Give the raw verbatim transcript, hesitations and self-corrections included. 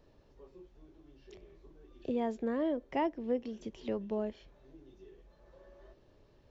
я знаю как выглядит любовь